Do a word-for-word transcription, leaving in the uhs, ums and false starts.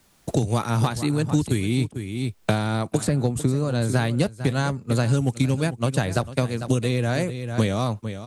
của họa họa sĩ Nguyễn Thu Thủy. À, bức tranh gốm sứ gọi là dài nhất Việt Nam, nó dài hơn một ki lô mét, nó trải dọc theo cái bờ đê đấy, mày hiểu không?